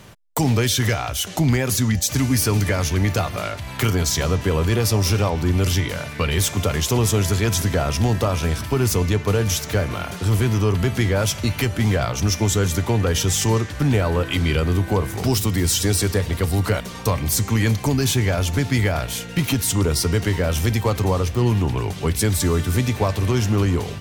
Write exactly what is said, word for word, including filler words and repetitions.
Condeixa Gás, Comércio e Distribuição de Gás Limitada. Credenciada pela Direção-Geral de Energia. Para executar instalações de redes de gás, montagem e reparação de aparelhos de queima. Revendedor B P Gás e Capim Gás nos concelhos de Condeixa, Sor, Penela e Miranda do Corvo. Posto de Assistência Técnica Vulcano. Torne-se cliente Condeixa Gás B P Gás. Pica de segurança B P Gás vinte e quatro horas pelo número oito zero oito, vinte e quatro, dois mil e um.